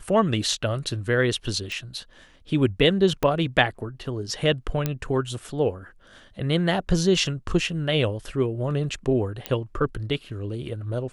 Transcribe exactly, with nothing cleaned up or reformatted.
perform these stunts in various positions. He would bend his body backward till his head pointed towards the floor, and in that position push a nail through a one-inch board held perpendicularly in a metal